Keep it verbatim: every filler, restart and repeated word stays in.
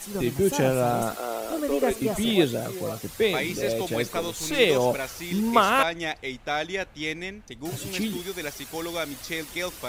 de più c'è la uh, Torre di Pisa, quella che pende, países como Estados Unidos, Brasil, España e Italia tienen, según un estudio de la psicóloga Michelle Gelfand,